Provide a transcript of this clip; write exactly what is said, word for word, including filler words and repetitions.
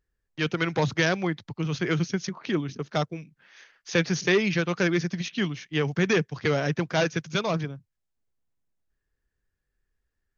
E eu também não posso ganhar muito, porque eu sou, eu sou cento e cinco quilos. Se eu ficar com cento e seis, já tô na categoria de cento e vinte quilos. E eu vou perder, porque aí tem um cara de cento e dezenove, né?